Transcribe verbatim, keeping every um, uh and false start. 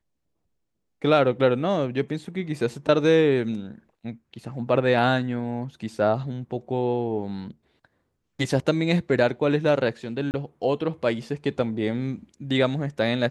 Claro, claro, no, yo pienso que quizás se tarde mm, mm, quizás un par de años, quizás un poco, mm, quizás también esperar cuál es la reacción de los otros países que también, digamos, están en la